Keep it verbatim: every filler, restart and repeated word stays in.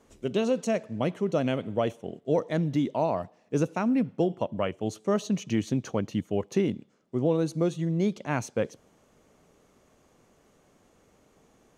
The Desertec Microdynamic Rifle, or M D R, is a family of bullpup rifles first introduced in twenty fourteen, with one of its most unique aspects